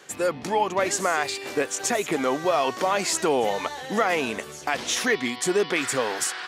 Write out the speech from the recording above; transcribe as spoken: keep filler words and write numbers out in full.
The Broadway smash that's taken the world by storm. Rain, a tribute to the Beatles.